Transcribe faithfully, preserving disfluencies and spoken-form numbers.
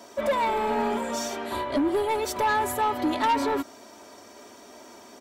Dich im Licht, das auf die Asche